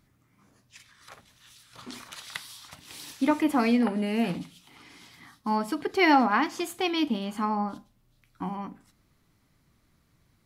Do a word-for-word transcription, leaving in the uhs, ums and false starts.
이렇게 저희는 오늘 어, 소프트웨어와 시스템에 대해서 어,